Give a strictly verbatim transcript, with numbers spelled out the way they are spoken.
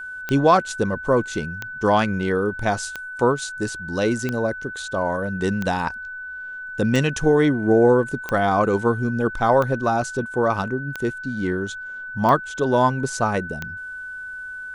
He watched them approaching, drawing nearer past first this blazing electric star and then that. The minatory roar of the crowd, over whom their power had lasted for a hundred and fifty years, marched along beside them.